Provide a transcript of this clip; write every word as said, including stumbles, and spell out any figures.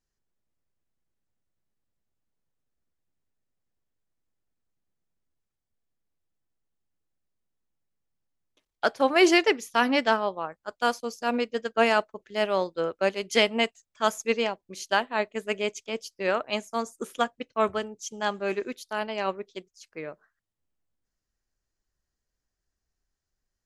A, Tom ve Jerry'de bir sahne daha var. Hatta sosyal medyada bayağı popüler oldu. Böyle cennet tasviri yapmışlar. Herkese geç geç diyor. En son ıslak bir torbanın içinden böyle üç tane yavru kedi çıkıyor.